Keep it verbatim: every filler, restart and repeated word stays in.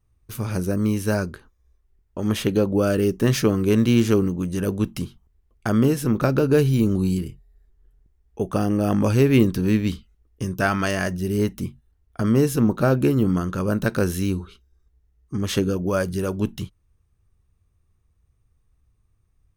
Haza amaizi aga omushega gwareeta enshonga endiijo nigugira guti amaizi mukaga gahingwire okangambaho ebintu bibi entaama yagira eti amaizi mukaga enyuma nkaba ntakaziihwe omushega gwagira guti.